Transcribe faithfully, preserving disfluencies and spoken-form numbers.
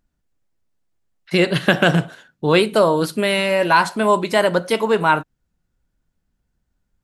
फिर वही तो, उसमें लास्ट में वो बेचारे बच्चे को भी मार